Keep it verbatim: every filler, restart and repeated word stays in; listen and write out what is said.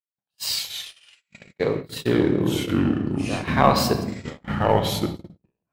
go to the house. The house.